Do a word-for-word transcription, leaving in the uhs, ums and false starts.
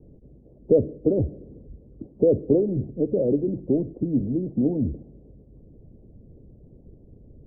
Søppel. Søppelen etter elven sto tydelig i snoren.